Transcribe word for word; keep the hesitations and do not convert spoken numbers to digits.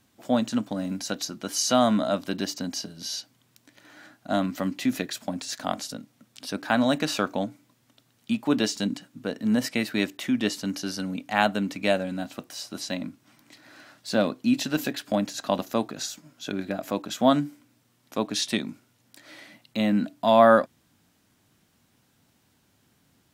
point in a plane such that the sum of the distances um, from two fixed points is constant. So kind of like a circle, equidistant, but in this case we have two distances and we add them together, and that's what's the same. So each of the fixed points is called a focus. So we've got focus one, focus two. In our